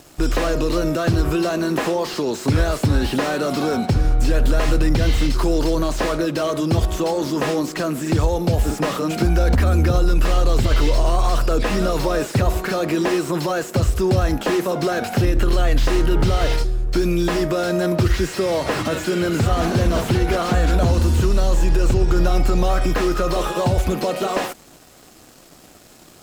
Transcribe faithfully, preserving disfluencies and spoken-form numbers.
Betreiberin, deine will einen Vorschuss und er ist nicht leider drin. Sie hat leider den ganzen Corona-Struggle, da du noch zu Hause wohnst, kann sie Homeoffice machen. Ich bin der Kangal im Prada-Sakko, A acht Alpina weiß, Kafka gelesen, weiß, dass du ein Käfer bleibst, trete rein, Schädel bleibt. Bin lieber in einem Gucci-Store, als in einem Saarländer Pflegeheim. In Autotune-Asi, der sogenannte Markenköter, wache auf mit Butler auf.